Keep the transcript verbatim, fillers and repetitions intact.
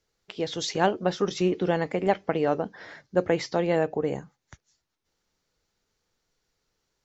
La jerarquia social va sorgir durant aquest llarg període de prehistòria de Corea.